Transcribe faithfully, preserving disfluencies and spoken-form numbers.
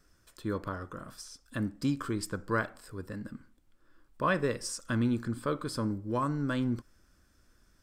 to your paragraphs and decrease the breadth within them. By this, I mean you can focus on one main point